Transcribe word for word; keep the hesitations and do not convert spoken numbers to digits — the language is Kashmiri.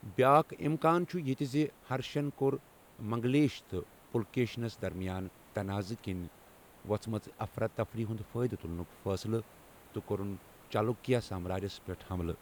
بیٛاکھ اِمکان چھُ یِتہِ زِ ہرشن کوٚر منگلیش تہٕ پُلکیشنس درمِیان تناضہٕ کِنۍ وۄژمٕژ افراتفری ہُنٛد فٲیدٕ تُلنُک فٲصلہٕ تہٕ کوٚرُن چالوکیا سامراجس پٮ۪ٹھ حملہٕ۔